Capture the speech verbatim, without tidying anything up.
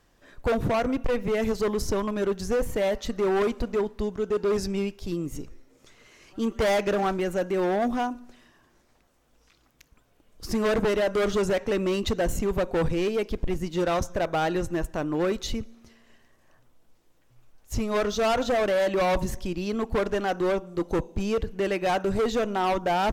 conforme prevê a resolução número dezessete, de oito de outubro de dois mil e quinze. Integram a mesa de honra o senhor vereador José Clemente da Silva Correia, que presidirá os trabalhos nesta noite. Senhor Jorge Aurélio Alves Quirino, coordenador do COPIR, delegado regional da